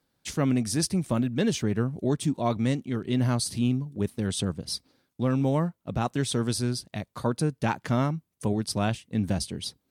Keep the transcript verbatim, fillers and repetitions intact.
from an existing fund administrator or to augment your in-house team with their service. Learn more about their services at carta.com forward slash investors.